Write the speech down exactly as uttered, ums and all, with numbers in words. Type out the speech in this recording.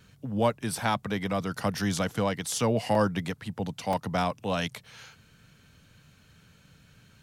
what is happening in other countries. I feel like it's so hard to get people to talk about, like,